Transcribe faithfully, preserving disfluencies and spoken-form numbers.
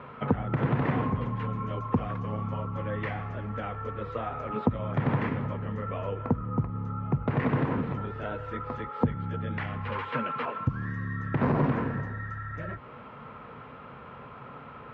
six six six fifty-nine, so cynical.